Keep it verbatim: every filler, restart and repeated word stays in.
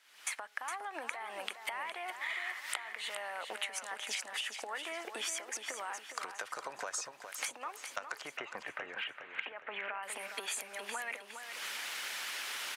С вокалом, играю на гитаре, также учусь на отлично в школе и все успеваю. Круто. В каком классе? В седьмом. А какие песни ты поешь? Я пою разные песни. Memory.